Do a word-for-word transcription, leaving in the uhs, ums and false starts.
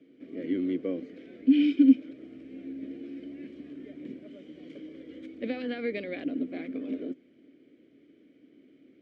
Yeah, you and me both. If I was ever going to rat on the back of one of those.